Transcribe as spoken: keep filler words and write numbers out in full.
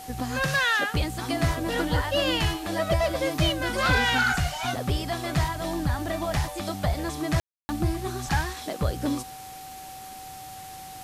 No pienso quedarme a tu lado mirando la tele, leyendo disculpas. La vida me ha dado un hambre voraz y tu penas me dan menos. Me voy con mis